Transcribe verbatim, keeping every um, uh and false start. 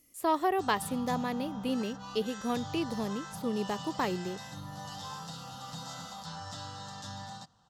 ସହର ବାସିନ୍ଦାମାନେ ଦିନେ ଏହି ଘଂଟି ଧ୍ୱନି ଶୁଣିବାକୁ ପାଇଲେ ।